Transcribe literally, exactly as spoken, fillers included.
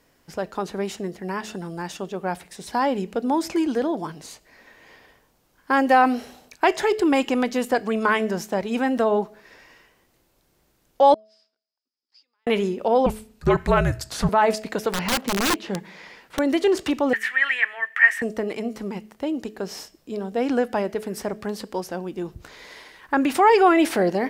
It's like Conservation International, National Geographic Society, but mostly little ones. And um, I try to make images that remind us that even though all humanity, all of our planet survives because of a healthy nature, for indigenous people, it's really a more present and intimate thing because, you know, they live by a different set of principles than we do. And before I go any further,